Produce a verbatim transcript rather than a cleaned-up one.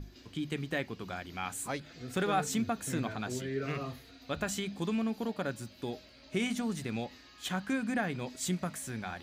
聞いてみたいことがあります、はい、それは心拍数の話、うん、私子供の頃からずっと平常時でもひゃくぐらいの心拍数があり